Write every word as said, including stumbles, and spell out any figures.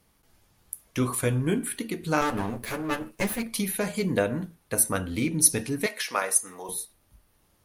Durch vernünftige Planung kann man effektiv verhindern, dass man Lebensmittel wegschmeißen muss.